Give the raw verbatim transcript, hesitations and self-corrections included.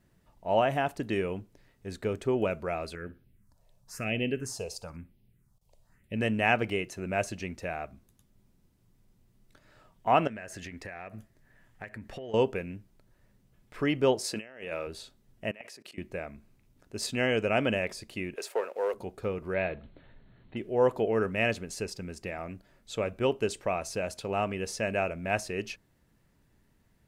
All I have to do is go to a web browser, sign into the system, and then navigate to the messaging tab. On the messaging tab, I can pull open pre-built scenarios and execute them. The scenario that I'm going to execute is for an Oracle Code Red. The Oracle Order Management System is down, so I built this process to allow me to send out a message